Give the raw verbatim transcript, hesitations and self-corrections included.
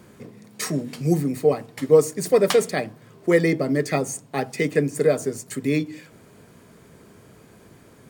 to moving forward, because it's for the first time where labour matters are taken serious as today.